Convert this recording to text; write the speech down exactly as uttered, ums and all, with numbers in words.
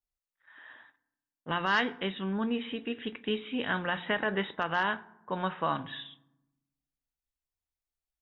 La vall és un municipi fictici amb la serra d'Espadà com a fons.